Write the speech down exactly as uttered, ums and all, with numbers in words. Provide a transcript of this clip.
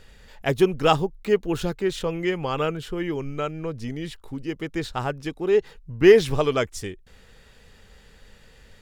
একজন গ্রাহককে পোশাকের সঙ্গে মানানসই অন্যান্য জিনিস খুঁজে পেতে সাহায্য করে বেশ ভালো লাগছে।